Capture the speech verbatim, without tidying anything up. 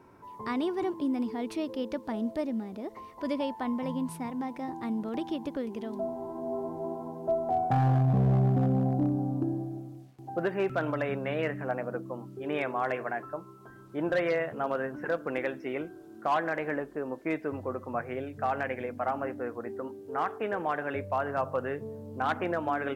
அனைவரும் இந்த நிகழ்ச்சியை கேட்டு பயன்பெறுமாறு புதுகை பண்பலையின் சார்பாக அன்போடு கேட்டுக்கொள்கிறோம். புதுகை பண்பலையின் நேயர்கள் அனைவருக்கும் இனிய மாலை வணக்கம். இன்றைய நமது சிறப்பு நிகழ்ச்சியில் கால்நடைகளுக்கு முக்கியத்துவம் கொடுக்கும் வகையில் கால்நடைகளை பராமரிப்பது குறித்தும், நாட்டின மாடுகளை பாதுகாப்பது, நாட்டின மாடுகள்